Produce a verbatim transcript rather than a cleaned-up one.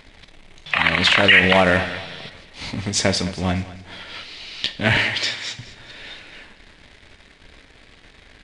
Alright, let's try the water. Let's have some fun. Alright.